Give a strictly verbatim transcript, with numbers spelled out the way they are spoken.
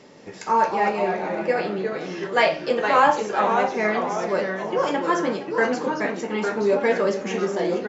Oh yeah, yeah, yeah, I get what you mean. Like in the past, uh, my parents would, you know, in the past when you primary school, secondary school, your parents always push you to study.